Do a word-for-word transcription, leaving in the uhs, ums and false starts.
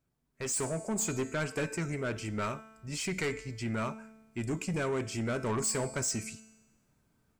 Elle se rencontre sur des plages d'Haterima-jima, d'Ishikaigi-jima et d'Okinawa-jima dans l'océan Pacifique.